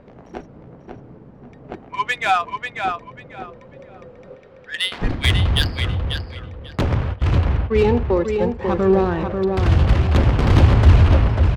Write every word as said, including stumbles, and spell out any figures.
Moving out, moving out, moving out, moving out. Ready, waiting, just waiting, just waiting, just waiting. Reinforcements have arrived. Have arrived.